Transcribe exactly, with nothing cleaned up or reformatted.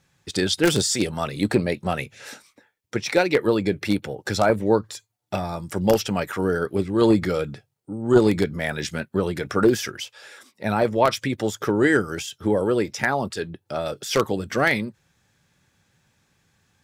There's, there's a sea of money. You can make money, but you got to get really good people. Because I've worked um, for most of my career with really good, really good management, really good producers. And I've watched people's careers who are really talented uh, circle the drain